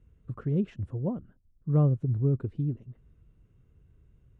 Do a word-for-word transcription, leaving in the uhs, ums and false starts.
of creation for one, rather than the work of healing.